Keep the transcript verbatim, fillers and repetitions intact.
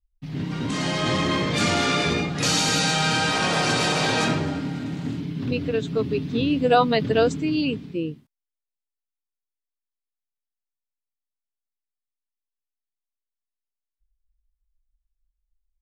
Μικροσκοπική υγρόμετρο στη λίθη.